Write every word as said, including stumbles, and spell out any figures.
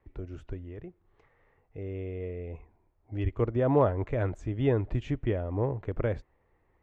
giusto ieri, e vi ricordiamo anche, anzi vi anticipiamo che presto